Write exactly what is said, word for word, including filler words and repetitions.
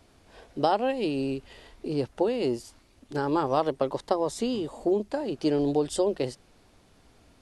Barre y, y después nada más barre para el costado así, junta y tiene un bolsón que es